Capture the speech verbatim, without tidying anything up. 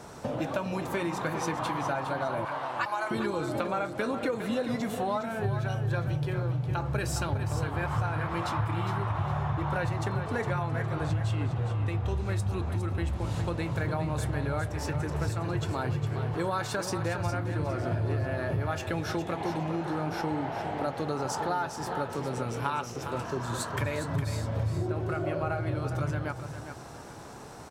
E estamos muito felizes com a receptividade da galera. Tá maravilhoso, tá maravilhoso. Pelo que eu vi ali de fora, eu já, já vi que tá pressão. Então, o evento tá realmente incrível. E pra gente é muito legal, né? Quando a gente tem toda uma estrutura pra gente poder entregar o nosso melhor, tenho certeza que vai ser uma noite mágica. Eu acho essa ideia maravilhosa. É, eu acho que é um show pra todo mundo, é um show pra todas as classes, pra todas as raças, pra todos os credos. Então pra mim é maravilhoso trazer a minha